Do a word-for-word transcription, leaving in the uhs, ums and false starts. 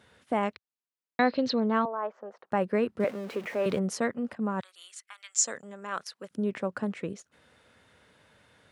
fact, Americans were now licensed by Great Britain to trade in certain commodities and in certain amounts with neutral countries.